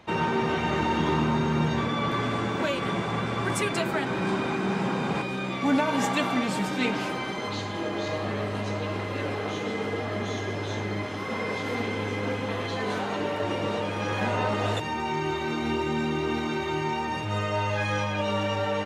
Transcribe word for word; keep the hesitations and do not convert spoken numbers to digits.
Wait, we're too different. We're not as different as you think.